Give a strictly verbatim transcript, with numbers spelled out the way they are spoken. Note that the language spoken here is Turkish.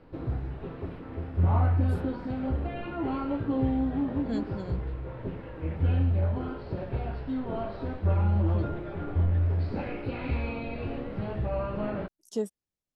Hı hı. Kes